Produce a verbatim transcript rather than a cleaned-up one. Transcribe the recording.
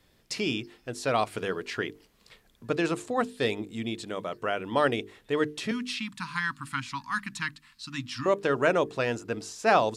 tea and set off for their retreat. But there's a fourth thing you need to know about Brad and Marnie. They were too cheap to hire a professional architect, so they drew up their reno plans themselves